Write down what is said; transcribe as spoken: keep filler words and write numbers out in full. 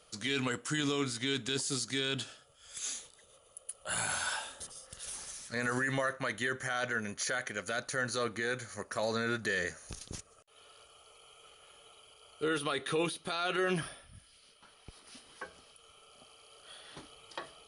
Good, my preload's good, this is good. I'm gonna remark my gear pattern and check it. If that turns out good, we're calling it a day. There's my coast pattern.